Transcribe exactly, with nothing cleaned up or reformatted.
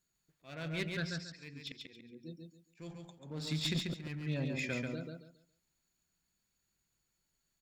Param yetmez kredi çekerim dedi. Çok babası için önemli yani şu anda.